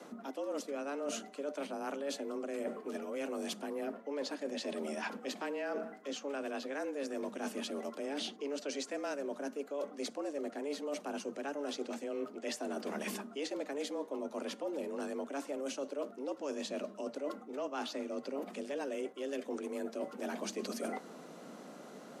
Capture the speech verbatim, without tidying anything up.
A todos los ciudadanos quiero trasladarles, en nombre del Gobierno de España, un mensaje de serenidad. España es una de las grandes democracias europeas y nuestro sistema democrático dispone de mecanismos para superar una situación de esta naturaleza. Y ese mecanismo, como corresponde en una democracia, no es otro, no puede ser otro, no va a ser otro que el de la ley y el del cumplimiento de la Constitución.